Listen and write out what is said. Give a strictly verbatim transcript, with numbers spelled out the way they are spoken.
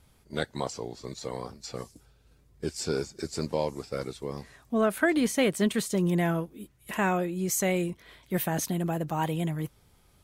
neck muscles and so on. So it's uh, it's involved with that as well. Well, I've heard you say it's interesting, you know, how you say you're fascinated by the body and everything.